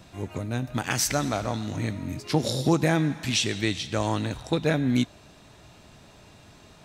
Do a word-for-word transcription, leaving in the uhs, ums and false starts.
بکنن من اصلا برام مهم نیست، چون خودم پیش وجدان خودم می